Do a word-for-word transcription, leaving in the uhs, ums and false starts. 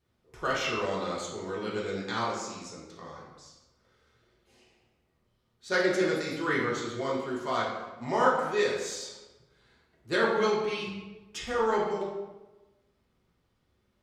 pressure on us when we're living in out-of-season times. Second Timothy three, verses one through five. Mark this, there will be terrible